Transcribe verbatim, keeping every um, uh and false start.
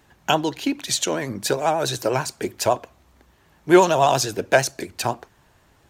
and will keep destroying till ours is the last big top. We all know ours is the best big top.